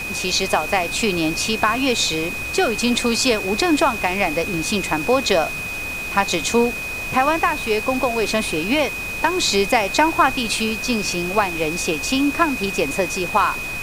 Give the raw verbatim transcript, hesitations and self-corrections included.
其实早在去年七八月时，就已经出现无症状感染的隐性传播者。他指出，台湾大学公共卫生学院当时在彰化地区进行万人血清抗体检测计划。